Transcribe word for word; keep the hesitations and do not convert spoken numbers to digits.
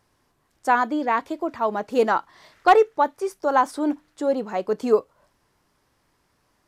चाँदी राखेको ठाउँमा थिएन। करिब पच्चीस तोला सुन चोरी भएको थियो।